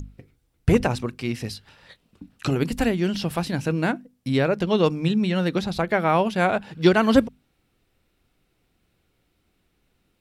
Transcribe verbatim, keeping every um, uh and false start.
petas porque dices, con lo bien que estaría yo en el sofá sin hacer nada y ahora tengo dos mil millones de cosas, ha cagado, o sea, yo ahora no sé...